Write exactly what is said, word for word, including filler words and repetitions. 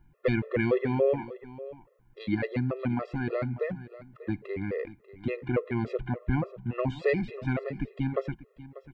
pero creo yo, y ya yéndome más adelante, de que quién creo que va a ser campeón, no sé sinceramente quién va a ser, quién va a ser